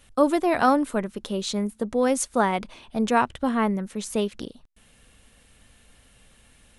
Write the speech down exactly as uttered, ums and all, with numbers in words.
Over their own fortifications the boys fled and dropped behind them for safety.